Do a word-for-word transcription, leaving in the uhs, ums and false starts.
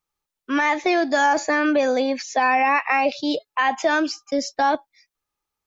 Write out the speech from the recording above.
Matthew doesn't believe Sarah and he attempts to stop